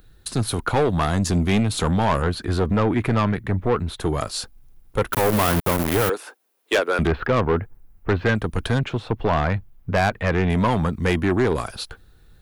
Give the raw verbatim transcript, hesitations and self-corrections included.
The existence of coal mines in Venus or Mars is of no economic importance to us, but coal mines on the Earth, yet undiscovered, present a potential supply that at any moment may be realized.